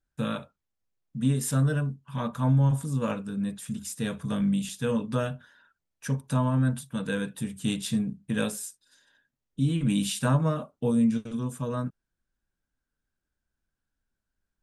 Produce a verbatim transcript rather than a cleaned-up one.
Da bir sanırım Hakan Muhafız vardı Netflix'te yapılan bir işte. O da çok tamamen tutmadı. Evet, Türkiye için biraz iyi bir işti ama oyunculuğu falan